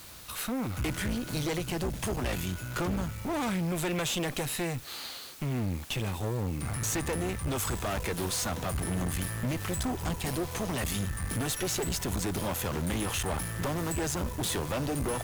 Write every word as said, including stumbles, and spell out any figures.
Et puis, il y a les cadeaux pour la vie, comme oh, une nouvelle machine à café. Mmh, quel arôme. Cette année, n'offrez pas un cadeau sympa pour une envie, mais plutôt un cadeau pour la vie. Nos spécialistes vous aideront à faire le meilleur choix dans nos magasins ou sur vandenborg.